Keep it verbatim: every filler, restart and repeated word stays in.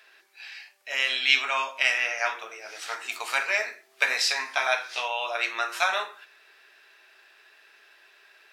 El libro es de autoría de Francisco Ferrer, presenta el acto David Manzano.